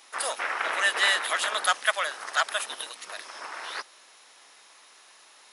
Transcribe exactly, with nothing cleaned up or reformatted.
তো উপরে যে ঝলসানো তাপটা পড়ে তাপটা সহ্য করতে পারে।